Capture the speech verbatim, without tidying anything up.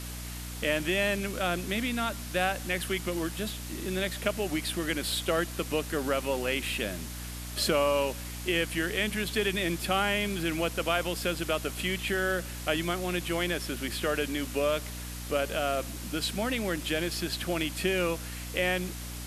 And then um, maybe not that next week, but we're just in the next couple of weeks, we're going to start the book of Revelation. So if you're interested in end times and what the Bible says about the future, uh, you might want to join us as we start a new book. But uh, this morning we're in Genesis twenty-two, and